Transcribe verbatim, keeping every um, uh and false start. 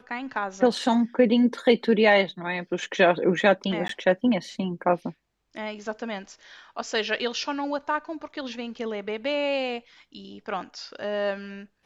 cá em casa. Eles são um bocadinho territoriais, não é? Os que já, os já tinha, os É, que já tinhas, sim, em casa. é, exatamente. Ou seja, eles só não o atacam porque eles veem que ele é bebê e pronto. Hum,